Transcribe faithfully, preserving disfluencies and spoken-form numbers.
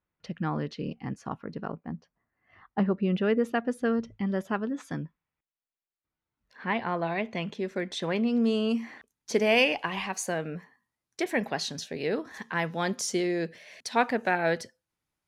technology, and software development. I hope you enjoyed this episode, and let's have a listen. Hi, Alar. Thank you for joining me. Today, I have some different questions for you. I want to talk about